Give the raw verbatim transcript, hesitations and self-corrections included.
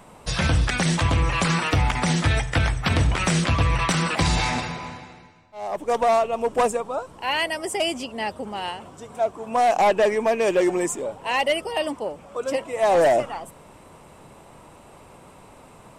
Apa khabar? Nama puan siapa? Ah, nama saya Jigna Kumar. Jigna Kumar, ah, dari mana? Dari Malaysia? Ah, dari Kuala Lumpur. Oh, dari K L ya?